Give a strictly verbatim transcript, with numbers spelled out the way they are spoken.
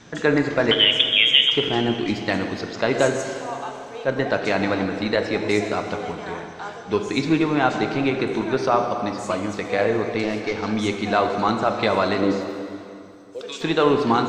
करने से पहले इसके फैन है तो इस चैनल को सब्सक्राइब कर कर दें ताकि आने वाली मज़ीद ऐसी अपडेट्स आप तक पहुँचते हैं। दोस्तों इस वीडियो में आप देखेंगे कि तुर्गस साहब अपने सिपाहियों से कह रहे होते हैं कि हम ये किला उस्मान साहब के हवाले नहीं, दूसरी तरफ उस्मान